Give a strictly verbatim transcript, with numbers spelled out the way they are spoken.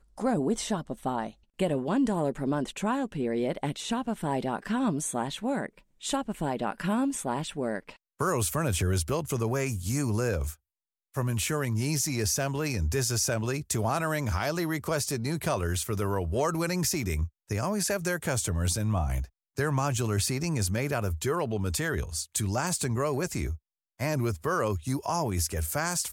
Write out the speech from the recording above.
grow with Shopify. Get a one dollar per month trial period at shopify.com slash work. Shopify.com slash work. Burrow's furniture is built for the way you live. From ensuring easy assembly and disassembly to honoring highly requested new colors for their award-winning seating, they always have their customers in mind. Their modular seating is made out of durable materials to last and grow with you. And with Burrow, you always get fast,